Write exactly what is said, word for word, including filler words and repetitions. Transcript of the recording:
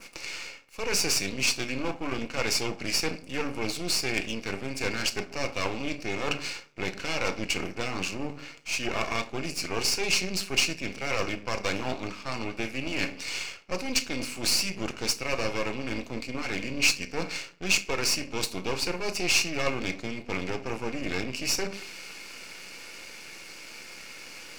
Fără să se miște din locul în care se oprise, el văzuse intervenția neașteptată a unui tânăr, plecarea ducelui d'Anjou și a acoliților săi și, în sfârșit, intrarea lui Bardagnon în hanul de vinie. Atunci când fu sigur că strada va rămâne în continuare liniștită, își părăsi postul de observație și, alunecând pe lângă prăvăliile închise,